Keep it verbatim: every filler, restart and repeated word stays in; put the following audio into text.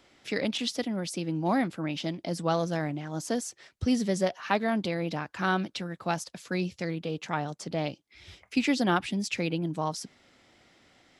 If you're interested in receiving more information as well as our analysis, please visit high ground dairy dot com to request a free thirty day trial today. Futures and options trading involves